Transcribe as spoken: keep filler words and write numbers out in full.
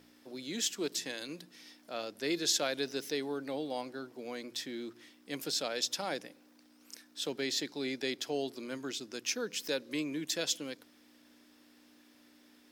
we used to attend, uh, they decided that they were no longer going to emphasize tithing. So basically, they told the members of the church that being New Testament